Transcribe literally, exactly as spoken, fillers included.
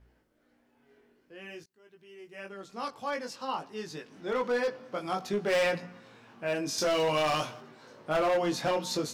It is good to be together. It's not quite as hot, is it? A little bit, but not too bad. And so uh, that always helps us